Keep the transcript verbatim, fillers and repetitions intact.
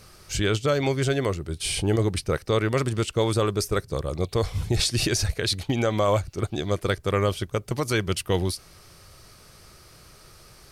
Przyjeżdża i mówi, że nie może być, nie mogą być traktory, może być beczkowóz, ale bez traktora. No to jeśli jest jakaś gmina mała, która nie ma traktora na przykład, to po co jej beczkowóz?